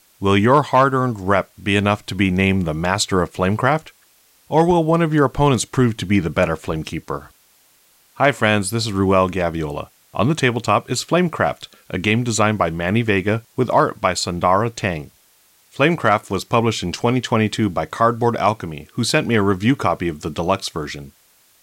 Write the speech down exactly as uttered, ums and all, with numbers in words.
Will your hard-earned rep be enough to be named the Master of Flamecraft? Or will one of your opponents prove to be the better Flamekeeper? Hi friends, this is Ruel Gaviola. On the tabletop is Flamecraft, a game designed by Manny Vega with art by Sundara Tang. Flamecraft was published in twenty twenty-two by Cardboard Alchemy, who sent me a review copy of the deluxe version.